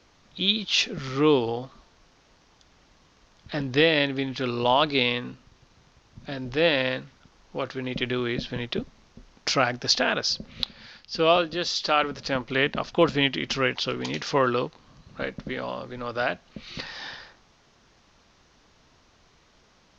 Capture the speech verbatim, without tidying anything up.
each row, and then we need to log in, and then what we need to do is we need to track the status. So I'll just start with the template. Of course we need to iterate, so we need for loop, right? We all we know that.